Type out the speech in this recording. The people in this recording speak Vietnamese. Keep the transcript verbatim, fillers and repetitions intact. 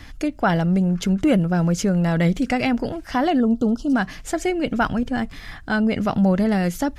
kết quả là mình trúng tuyển vào một trường nào đấy thì các em cũng khá là lúng túng khi mà sắp xếp nguyện vọng ấy thưa anh. À, nguyện vọng một hay là sắp